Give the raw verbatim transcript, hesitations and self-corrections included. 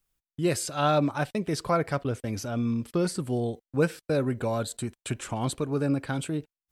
Yes, um, I think there's quite a couple of things. Um, first of all, with uh, regards to, to transport within the country,